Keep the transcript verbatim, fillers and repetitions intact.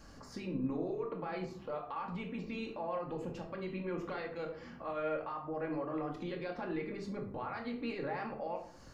C note by आठ G P C और दो सौ छप्पन जी बी में उसका एक आप बोल रहे मॉडल लॉन्च किया गया था, लेकिन इसमें बारह जी बी रैम और